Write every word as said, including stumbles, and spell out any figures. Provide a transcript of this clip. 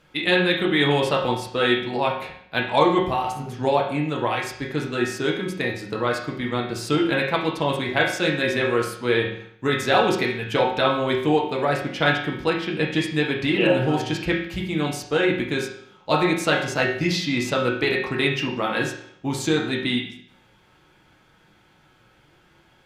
And there could be a horse up on speed like an Overpass that's right in the race because of these circumstances. The race could be run to suit, and a couple of times we have seen these Everests where Red Zal was getting the job done when we thought the race would change complexion. It just never did, yeah. and the horse just kept kicking on speed, because I think it's safe to say this year some of the better credentialed runners will certainly be